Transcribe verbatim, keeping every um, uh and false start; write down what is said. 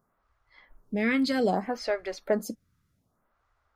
Mariangela has served as principal